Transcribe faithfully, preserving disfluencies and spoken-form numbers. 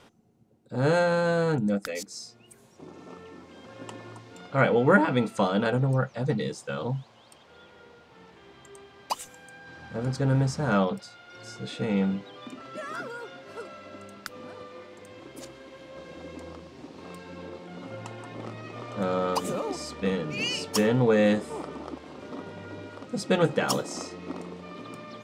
Uh, no thanks. Alright, well, we're having fun. I don't know where Evan is, though. Evan's gonna miss out. It's a shame. Um, spin. Spin with... Let's spin with Dallas.